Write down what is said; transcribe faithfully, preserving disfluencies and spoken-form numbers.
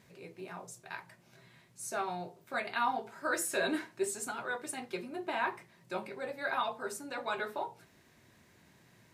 Gave the owls back. So for an owl person, this does not represent giving them back. Don't get rid of your owl person. They're wonderful.